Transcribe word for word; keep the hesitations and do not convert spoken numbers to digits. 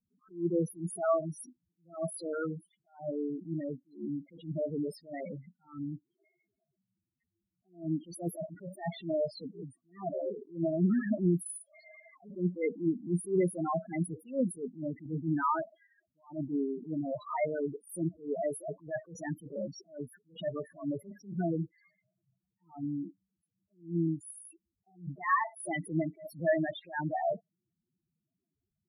creators themselves well served by, you know, being pigeonholed in this way. Um, and just as a perfectionist, it does matter, you know. I think that you, you see this in all kinds of fields that, you know, people do not want to be, you know, hired simply as like representatives of whichever form of victimhood. Um, and, and that sentiment gets very much drowned out